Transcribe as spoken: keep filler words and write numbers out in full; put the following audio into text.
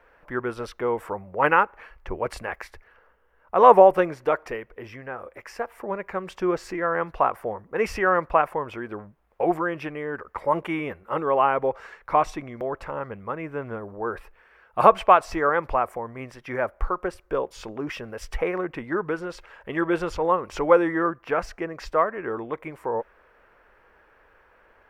Your business go from why not to what's next. I love all things duct tape, as you know, except for when it comes to a C R M platform. Many C R M platforms are either over-engineered or clunky and unreliable, costing you more time and money than they're worth. A HubSpot C R M platform means that you have purpose-built solution that's tailored to your business and your business alone. So whether you're just getting started or looking for